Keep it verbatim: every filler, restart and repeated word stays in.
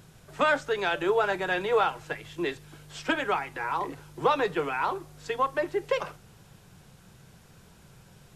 First thing I do when I get a new Alsatian is strip it right down, rummage around, see what makes it tick.